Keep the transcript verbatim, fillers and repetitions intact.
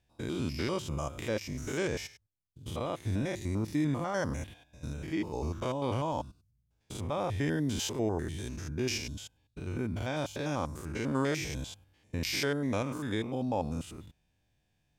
is just about catching fish. It's about connecting with the environment and the people who call it home. It's about hearing the stories and traditions that have been passed down for generations and sharing unforgettable moments with